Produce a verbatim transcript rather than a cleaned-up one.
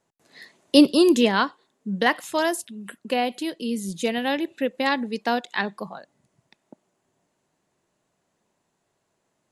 In India, Black Forest Gatiau is generally prepared without alcohol.